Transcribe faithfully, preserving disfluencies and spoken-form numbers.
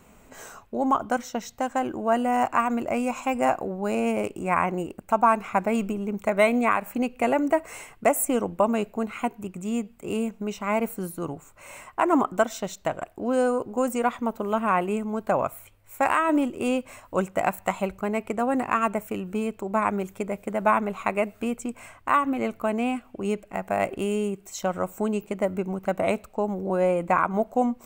وما اقدرش اشتغل ولا اعمل اي حاجة. ويعني طبعا حبايبي اللي متابعيني عارفين الكلام ده، بس ربما يكون حد جديد ايه مش عارف الظروف. انا ما اقدرش اشتغل وجوزي رحمة الله عليه متوفي، فاعمل ايه؟ قلت افتح القناة كده وانا قاعدة في البيت وبعمل كده كده بعمل حاجات بيتي، اعمل القناة ويبقى بقى ايه تشرفوني كده بمتابعتكم ودعمكم.